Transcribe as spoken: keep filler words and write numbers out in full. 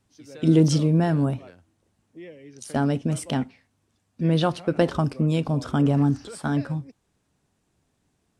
Il le dit lui-même, ouais. C'est un mec mesquin. Mais genre, tu peux pas être rancunier contre un gamin de cinq ans.